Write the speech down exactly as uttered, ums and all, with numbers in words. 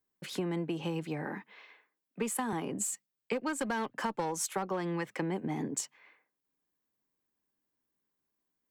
of human behavior. Besides, it was about couples struggling with commitment.